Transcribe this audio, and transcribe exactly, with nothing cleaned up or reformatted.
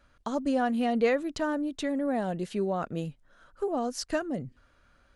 I'll be on hand every time you turn around if you want me. Who all's coming?"